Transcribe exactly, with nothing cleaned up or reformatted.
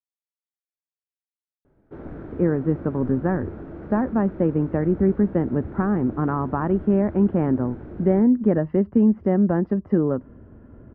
Irresistible dessert. Start by saving thirty-three percent with Prime on all body care and candles. Then get a fifteen stem bunch of tulips.